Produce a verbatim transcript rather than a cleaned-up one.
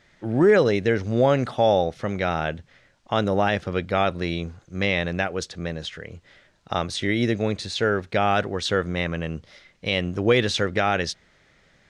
really, there's one call from God on the life of a godly man, and that was to ministry. Um, so you're either going to serve God or serve mammon, and and the way to serve God is